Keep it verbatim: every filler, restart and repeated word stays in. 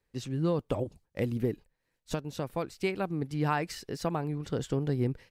videre dog alligevel. Sådan så folk stjæler dem, men de har ikke så mange juletræer stående derhjemme.